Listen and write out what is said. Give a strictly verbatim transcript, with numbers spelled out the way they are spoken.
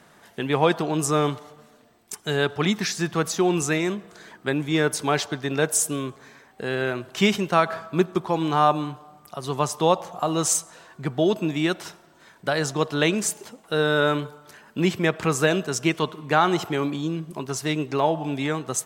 Wenn wir heute unsere äh, politische Situation sehen, wenn wir zum Beispiel den letzten äh, Kirchentag mitbekommen haben, also was dort alles geboten wird, da ist Gott längst äh, nicht mehr präsent, es geht dort gar nicht mehr um ihn und deswegen glauben wir, dass